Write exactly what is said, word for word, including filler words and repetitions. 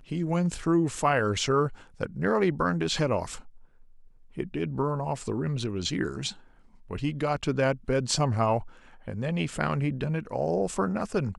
He went through fire, sir, that nearly burned his head off. It did burn off the rims of his ears, but he got to that bed somehow, and then he found he'd done it all for nothing,